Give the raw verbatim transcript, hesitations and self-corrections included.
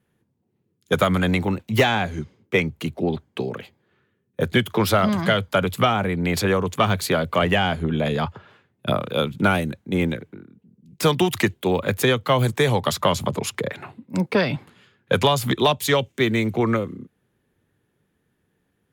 ja tämmöinen niin kuin jäähypenkkikulttuuri. Että nyt kun sä mm. käyttäydyt väärin, niin sä joudut vähäksi aikaa jäähylle ja, ja, ja näin. Niin se on tutkittu, että se ei ole kauhean tehokas kasvatuskeino. Okei. Okay. Että lapsi oppii niin kuin